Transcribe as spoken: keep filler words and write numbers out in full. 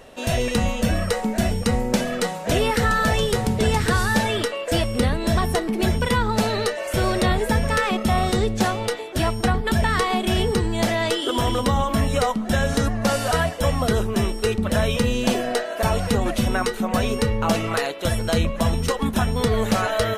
ทำไมเอาแม่จนได้